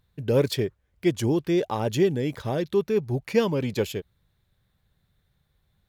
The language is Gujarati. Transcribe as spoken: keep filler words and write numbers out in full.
ડર છે કે જો તે આજે નહીં ખાય તો તે ભૂખ્યા મરી જશે.